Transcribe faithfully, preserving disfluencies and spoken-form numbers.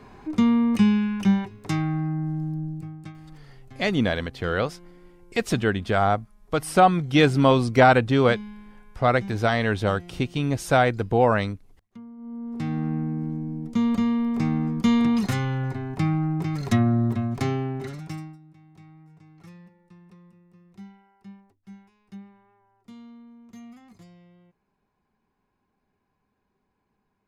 And United Materials. It's a dirty job, but some gizmos gotta do it. Product designers are kicking aside the boring.